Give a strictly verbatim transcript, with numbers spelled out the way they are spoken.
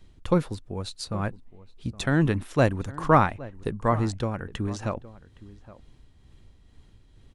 Teufelsborst saw it, he turned and fled with a cry that brought his daughter to his help.